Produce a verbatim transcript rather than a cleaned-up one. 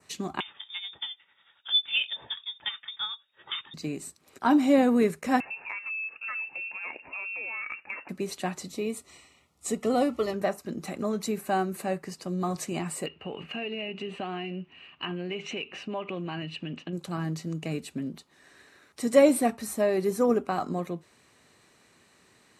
strategies. I'm here with Kurt Strategies. It's a global investment technology firm focused on multi-asset portfolio design, analytics, model management and client engagement. Today's episode is all about model